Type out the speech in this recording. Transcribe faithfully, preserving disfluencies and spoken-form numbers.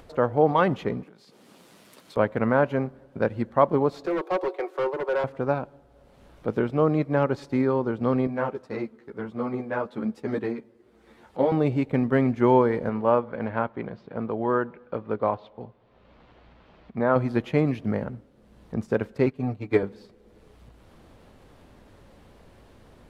our whole mind changes. So I can imagine that he probably was still a publican for a little bit after that. But there's no need now to steal, there's no need now to take, there's no need now to intimidate. Only he can bring joy and love and happiness and the word of the gospel. Now he's a changed man. Instead of taking, he gives.